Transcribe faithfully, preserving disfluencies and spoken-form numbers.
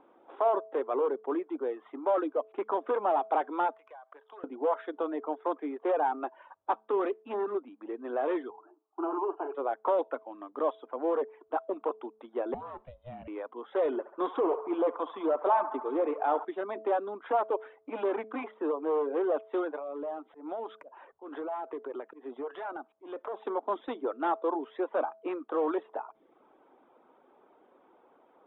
Forte valore politico e simbolico che conferma la pragmatica apertura di Washington nei confronti di Teheran, attore ineludibile nella regione. Una proposta che è stata accolta con grosso favore da un po' tutti gli alleati a Bruxelles. Non solo, il Consiglio Atlantico ieri ha ufficialmente annunciato il ripristino delle relazioni tra l'alleanza e Mosca, congelate per la crisi georgiana. Il prossimo Consiglio NATO-Russia sarà entro l'estate.